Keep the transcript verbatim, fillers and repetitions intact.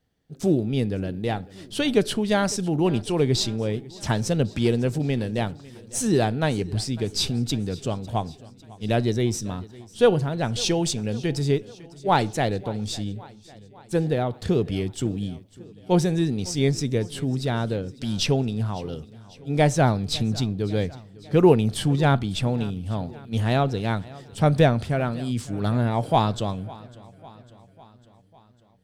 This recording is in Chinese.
负面的能量。所以一个出家师父，如果你做了一个行为产生了别人的负面能量，自然那也不是一个清净的状况。你了解这意思吗？所以我常常讲，修行人对这些外在的东西真的要特别注意，或甚至你今天是一个出家的比丘尼好了，应该是很清净，对不对？可如果你出家比丘尼，你还要怎样？穿非常漂亮的衣服，然后还要化妆，